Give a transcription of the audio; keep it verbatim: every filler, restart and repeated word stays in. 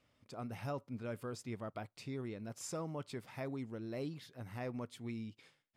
on the health and the diversity of our bacteria. And that's so much of how we relate and how much we